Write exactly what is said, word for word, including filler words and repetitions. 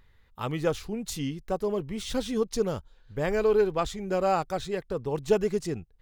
আমি যা শুনছি তা তো আমার বিশ্বাসই হচ্ছে না! ব্যাঙ্গালোরের বাসিন্দারা আকাশে একটা দরজা দেখেছেন!